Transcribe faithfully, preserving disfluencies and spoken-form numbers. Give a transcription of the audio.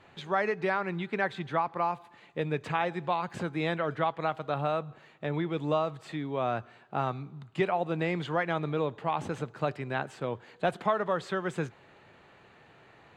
Just write it down, and you can actually drop it off in the tithe box at the end or drop it off at the hub. And we would love to uh, um, get all the names right now in the middle of the process of collecting that. So that's part of our services.